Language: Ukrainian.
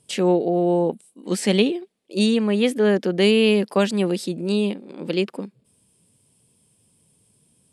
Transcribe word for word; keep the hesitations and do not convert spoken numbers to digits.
у, у селі, і ми їздили туди кожні вихідні влітку.